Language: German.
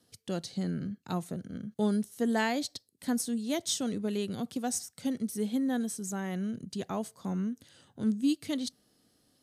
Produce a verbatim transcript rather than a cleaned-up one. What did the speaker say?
dorthin auffinden. Und vielleicht kannst du jetzt schon überlegen, okay, was könnten diese Hindernisse sein, die aufkommen und wie könnte ich